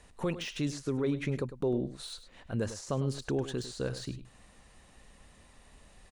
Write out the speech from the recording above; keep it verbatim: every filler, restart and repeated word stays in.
Quenched is the raging of bulls, and the sun's daughter Circe.